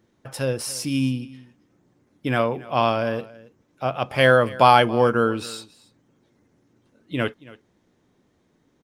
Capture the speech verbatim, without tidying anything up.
to see, you know, uh, a, a pair of Bywarders, you know,